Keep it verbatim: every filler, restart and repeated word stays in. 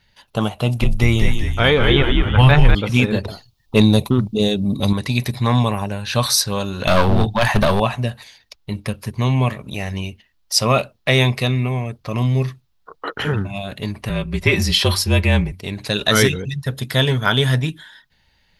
انت محتاج جدية ايوه ايوه ايوه انا فاهم ومهارة بس انت. شديدة، انك مم. ب- اما تيجي تتنمر على شخص ولا او واحد او واحدة، انت بتتنمر يعني، سواء ايا كان نوع التنمر. آه، انت بتأذي الشخص ده جامد، انت ايوه الأذية ايوه اللي انت بتتكلم عليها دي